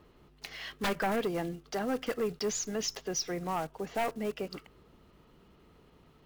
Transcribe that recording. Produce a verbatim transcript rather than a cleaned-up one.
My guardian delicately dismissed this remark without making